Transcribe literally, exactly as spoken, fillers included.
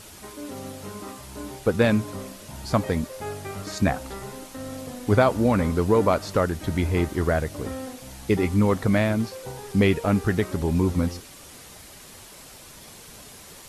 But then, something snapped. Without warning, the robot started to behave erratically. It ignored commands, made unpredictable movements,